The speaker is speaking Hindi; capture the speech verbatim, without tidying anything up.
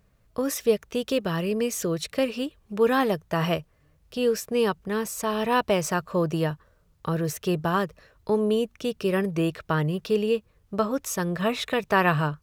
उस व्यक्ति के बारे में सोचकर ही बुरा लगता है कि उसने अपना सारा पैसा खो दिया और उसके बाद उम्मीद की किरण देख पाने के लिए बहुत संघर्ष करता रहा।